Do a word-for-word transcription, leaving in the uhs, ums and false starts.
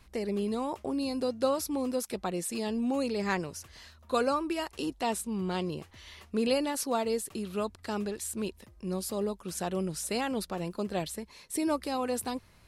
terminó uniendo dos mundos que parecían muy lejanos, Colombia y Tasmania. Milena Suárez y Rob Campbell Smith no solo cruzaron océanos para encontrarse, sino que ahora están